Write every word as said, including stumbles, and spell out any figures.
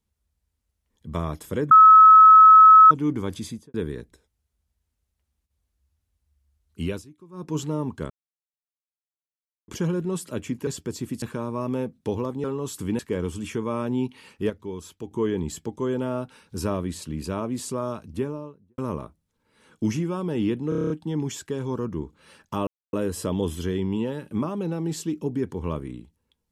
Bát Fred dva tisíce devět. Jazyková poznámka. Přehlednost a čité specifice necháváme pohlavnělnost vyneské rozlišování jako spokojený spokojená, závislý závislá, dělal dělala. Užíváme jednotně mužského rodu, ale samozřejmě máme na mysli obě pohlaví.